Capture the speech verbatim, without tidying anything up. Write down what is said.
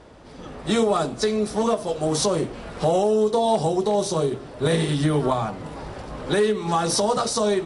要還政府嘅服務稅，好多好多稅，你要還，你唔還所得稅。